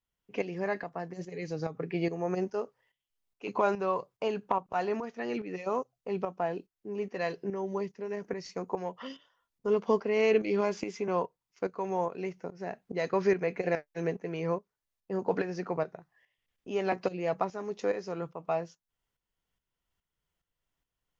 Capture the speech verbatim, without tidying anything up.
que el hijo era capaz de hacer eso, o sea, porque llegó un momento que cuando el papá le muestra en el video, el papá literal no muestra una expresión como, "Ah, no lo puedo creer, mi hijo así", sino fue como, listo, o sea, ya confirmé que realmente mi hijo es un completo psicópata. Y en la actualidad pasa mucho eso, los papás,